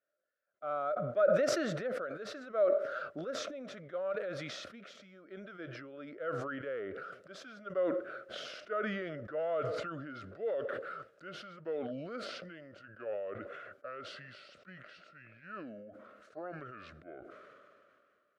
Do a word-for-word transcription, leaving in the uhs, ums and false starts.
Uh, but this is different. This is about listening to God as he speaks to you individually every day. This isn't about studying God through his book. This is about listening to God as he speaks to you from his book.